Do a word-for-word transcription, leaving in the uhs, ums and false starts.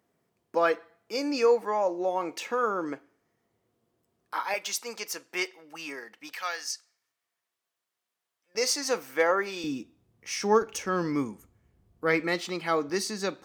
But in the overall long term, I just think it's a bit weird because this is a very short-term move, right? Mentioning how this is a